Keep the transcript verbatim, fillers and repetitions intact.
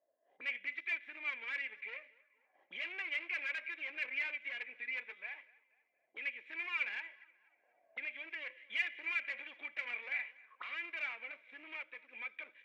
இன்னைக்கு digital cinema மாறி இருக்கு. என்ன எங்க நடக்குது, என்ன ரியாலிட்டியா இருக்குன்னு தெரியறது இல்ல. இன்னைக்கு சினிமால இன்னைக்கு வந்து ஏன் சினிமா தேட்டருக்கு கூட்டம் வரல? ஆந்திராவில் சினிமா தேட்டருக்கு மக்கள்